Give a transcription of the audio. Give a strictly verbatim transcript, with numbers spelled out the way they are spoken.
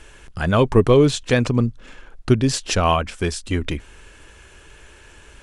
I now propose, gentlemen, to discharge this duty.